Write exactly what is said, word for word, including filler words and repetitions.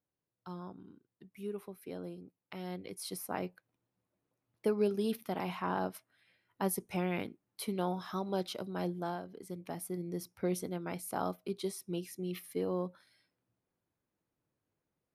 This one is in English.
um, beautiful feeling. And it's just like the relief that I have as a parent to know how much of my love is invested in this person and myself. It just makes me feel